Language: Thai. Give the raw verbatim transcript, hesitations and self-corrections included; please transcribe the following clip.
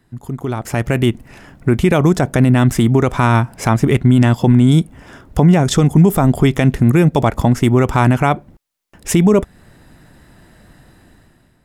คุณกุหลาบสายประดิษฐ์หรือที่เรารู้จักกันในนามศรีบุรพาสามสิบเอ็ดมีนาคมนี้ผมอยากชวนคุณผู้ฟังคุยกันถึงเรื่องประวัติของศรีบุรพานะครับศรีบุรพา